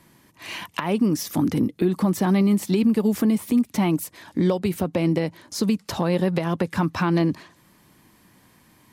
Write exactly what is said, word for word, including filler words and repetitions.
Eigens von den Ölkonzernen ins Leben gerufene Thinktanks, Lobbyverbände sowie teure Werbekampagnen